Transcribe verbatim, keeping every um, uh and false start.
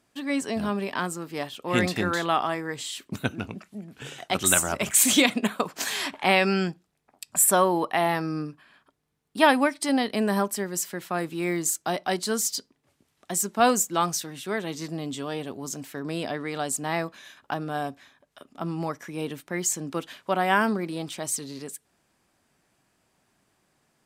degrees in no. comedy as of yet, or hint, in guerrilla hint. Irish. no, ex, that'll never happen. Ex, yeah, no. Um, so, um, yeah, I worked in it in the health service for five years. I, I just, I suppose, long story short, I didn't enjoy it. It wasn't for me. I realise now I'm a, I'm a more creative person. But what I am really interested in is